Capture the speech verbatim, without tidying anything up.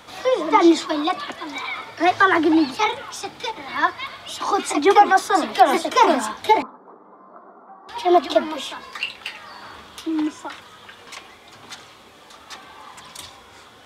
استني شوي لا تطلع. هاي طلع قبل سكرها. خذ سكرها نصها. سكرها سكرها سكرها. عشان ما تكبش.